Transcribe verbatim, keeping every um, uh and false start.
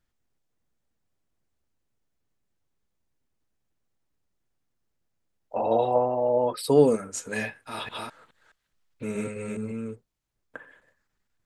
ああ、そうなんですね。あ、はうーん。